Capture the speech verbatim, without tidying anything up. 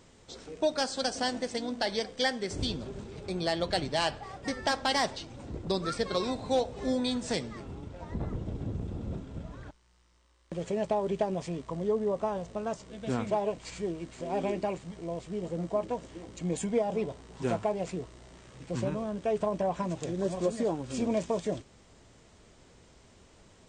Pocas horas antes en un taller clandestino en la localidad de Taparachi, donde se produjo un incendio. El señor estaba gritando así, como yo vivo acá en las espaldas, yeah. se ha reventado los vidrios de mi cuarto, me subí arriba, yeah. acá había sido. Entonces uh-huh. no, ahí estaban trabajando. Pues. ¿Y una explosión? Sí, una explosión.